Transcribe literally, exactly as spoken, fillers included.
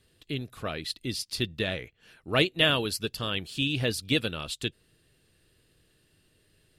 in Christ is today. Right now is the time he has given us to